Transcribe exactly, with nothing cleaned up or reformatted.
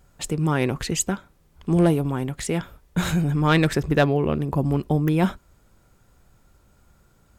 mainoksista. Mulla ei ole mainoksia. Mainokset, mitä mulla on, niin on mun omia.